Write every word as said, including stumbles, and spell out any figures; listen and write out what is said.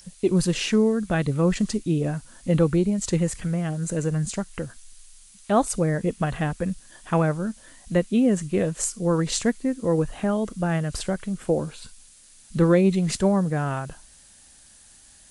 It was assured by devotion to Ea and obedience to his commands as an instructor. Elsewhere it might happen, however, that Ea's gifts were restricted or withheld by an obstructing force, the raging storm god.